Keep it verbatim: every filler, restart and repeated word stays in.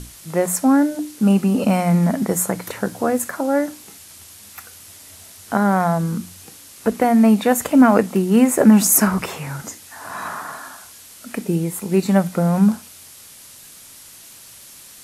this one, maybe in this like turquoise color. Um, but then they just came out with these and they're so cute. Look at these, Legion of Boom.